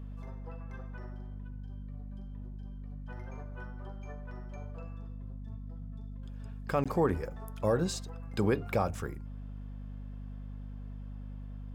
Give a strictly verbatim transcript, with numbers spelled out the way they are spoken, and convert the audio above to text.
Concordia. Artist, DeWitt Godfrey.